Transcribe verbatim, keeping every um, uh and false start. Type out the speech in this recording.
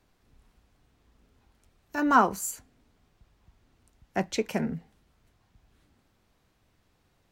A mouse. A chicken.